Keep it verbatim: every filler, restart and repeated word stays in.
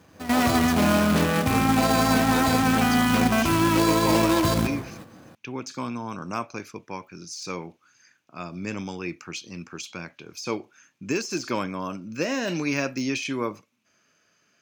to what's going on or not play football because it's so uh, minimally pers- in perspective. So this is going on. Then we have the issue of